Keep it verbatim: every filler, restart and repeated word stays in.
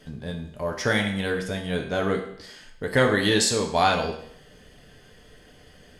and, and our training and everything, you know, that re- recovery is so vital.